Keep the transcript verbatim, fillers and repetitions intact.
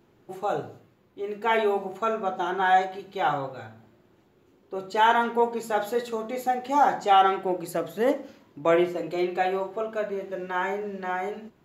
फल, इनका योगफल बताना है कि क्या होगा। तो चार अंकों की सबसे छोटी संख्या, चार अंकों की सबसे बड़ी संख्या, इनका योगफल कर दिए तो नाइन नाइन